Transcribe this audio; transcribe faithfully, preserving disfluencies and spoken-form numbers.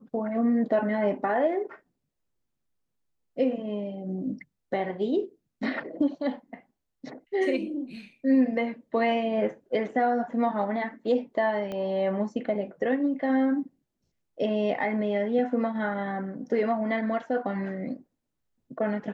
Jugué un torneo de pádel, eh, perdí. Sí. Después, el sábado fuimos a una fiesta de música electrónica. Eh, al mediodía fuimos a, tuvimos un almuerzo con, con nuestros